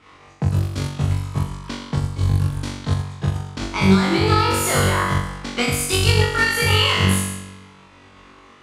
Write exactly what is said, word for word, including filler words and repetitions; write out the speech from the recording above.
And lemon lime soda. Then stick in the frozen hands.